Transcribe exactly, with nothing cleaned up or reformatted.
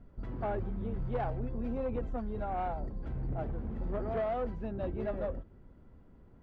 Uh, yeah, we we here to get some, you know, uh, uh drugs and uh, you yeah. know.